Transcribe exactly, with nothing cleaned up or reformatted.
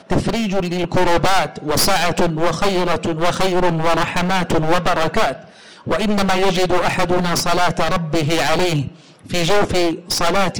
تفريج للكربات وسعة وخيرة وخير ورحمات وبركات. وإنما يجد أحدنا صلاة ربه عليه في جوف صلاة